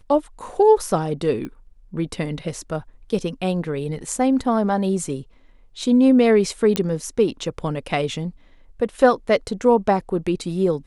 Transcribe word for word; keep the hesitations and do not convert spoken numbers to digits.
"Of course I do," returned Hesper, getting angry and at the same time uneasy. She knew Mary's freedom of speech upon occasion, but felt that to draw back would be to yield